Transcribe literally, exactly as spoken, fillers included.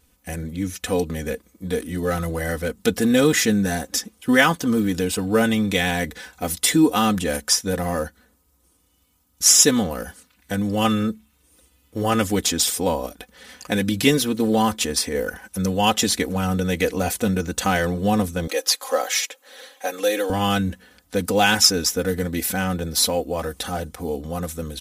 and you've told me that, that you were unaware of it, but the notion that throughout the movie there's a running gag of two objects that are similar, and one one of which is flawed. And it begins with the watches here, and the watches get wound and they get left under the tire, and one of them gets crushed. And later on, the glasses that are going to be found in the saltwater tide pool, one of them is